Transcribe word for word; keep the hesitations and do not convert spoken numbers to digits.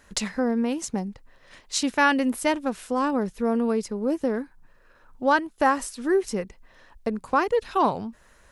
To her amazement, she found instead of a flower thrown away to wither, one fast-rooted and quite at home.